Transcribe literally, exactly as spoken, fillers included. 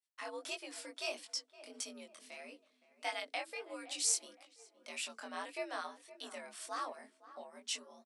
I will give you for gift, continued the fairy, that at every word you speak, there shall come out of your mouth either a flower or a jewel.